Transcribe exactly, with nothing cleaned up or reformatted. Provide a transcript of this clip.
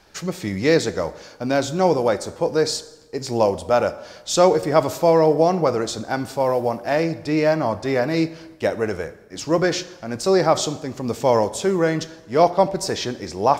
from a few years ago, and there's no other way to put this, it's loads better. So if you have a four oh one, whether it's an M four oh one A, D N or D N E, get rid of it. It's rubbish, and until you have something from the four oh two range, your competition is laughing